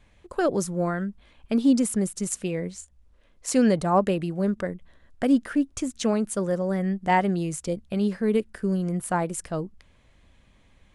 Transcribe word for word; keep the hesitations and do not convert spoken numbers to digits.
Quilt was warm, and he dismissed his fears. Soon the doll baby whimpered, but he creaked his joints a little, and that amused it, and he heard it cooing inside his coat.